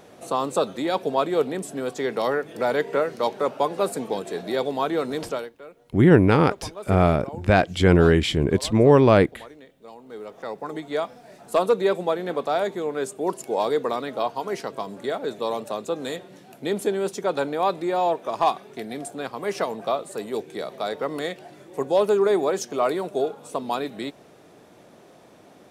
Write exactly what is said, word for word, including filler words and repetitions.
सांसद दिया कुमारी और निम्स यूनिवर्सिटी के डायरेक्टर डॉक्टर पंकज सिंह पहुंचे। दिया कुमारी और NIMS director We are not uh, that generation. It's more like ground में वृक्षारोपण भी किया। सांसद दिया कुमारी ने बताया कि उन्होंने स्पोर्ट्स को आगे बढ़ाने का हमेशा काम किया। इस दौरान सांसद ने निम्स यूनिवर्सिटी का धन्यवाद दिया और कहा कि निम्स ने हमेशा उनका सहयोग किया। कार्यक्रम में फुटबॉल से जुड़े वरिष्ठ खिलाड़ियों को सम्मानित भी